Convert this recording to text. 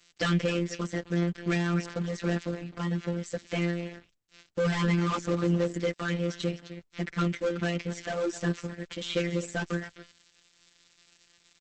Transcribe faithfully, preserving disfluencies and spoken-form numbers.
Dantes was at length roused from his reverie by the voice of failure, who, having also been visited by his jailer, had come to invite his fellow sufferer to share his supper.